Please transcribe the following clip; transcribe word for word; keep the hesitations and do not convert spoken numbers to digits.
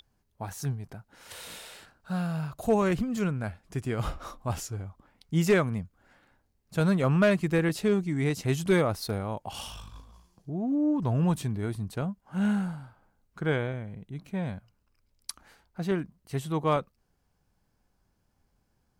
왔습니다. 아, 코어에 힘주는 날 드디어 왔어요. 이재영님, 저는 연말 기대를 채우기 위해 제주도에 왔어요. 아, 오, 너무 멋진데요 진짜. 아, 그래, 이렇게 사실 제주도가